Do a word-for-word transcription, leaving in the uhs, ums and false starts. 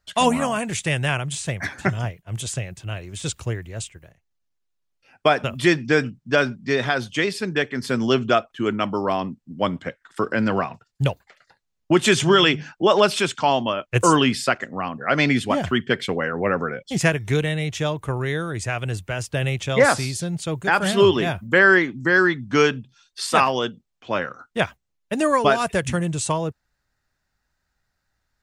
Oh, you know, I understand that. I'm just saying tonight. I'm just saying tonight. He was just cleared yesterday. But so. did the, the, did, has Jason Dickinson lived up to a number round one pick for in the round? No. Which is really, let, let's just call him a it's, early second rounder. I mean, he's what, yeah. three picks away or whatever it is. He's had a good N H L career. He's having his best N H L yes, season. So good absolutely. for him. Yeah. Very, very good, solid yeah. player. Yeah. And there were a but, lot that turned into solid